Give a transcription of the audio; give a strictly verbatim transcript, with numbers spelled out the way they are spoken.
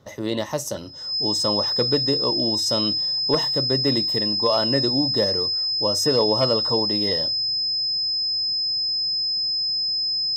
madaxweyne xasan uusan wax ka bedel uusan wax ka bedeli karin go'aanada uu gaaro waa sida uu hadalka u dhigay